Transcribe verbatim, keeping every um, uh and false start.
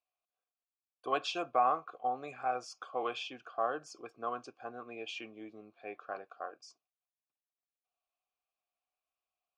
Deutsche Bank only has co-issued cards, with no independently issued UnionPay credit cards.